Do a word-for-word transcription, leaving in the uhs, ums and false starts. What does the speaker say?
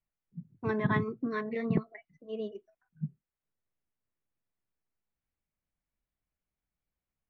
mengambilkan mengambilnya mereka sendiri gitu.